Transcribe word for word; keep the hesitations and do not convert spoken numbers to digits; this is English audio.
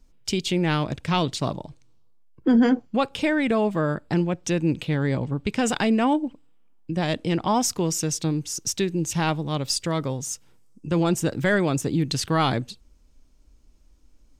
teaching now at college level. Mm-hmm. What carried over and what didn't carry over? Because I know that in all school systems, students have a lot of struggles, the ones that very ones that you described.